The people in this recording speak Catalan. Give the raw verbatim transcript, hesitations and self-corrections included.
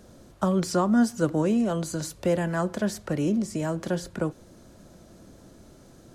Els homes d'avui els esperen altres perills i altres preocupacions.